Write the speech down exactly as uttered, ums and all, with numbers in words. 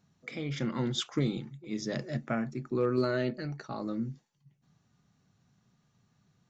The location on screen is at a particular line and column.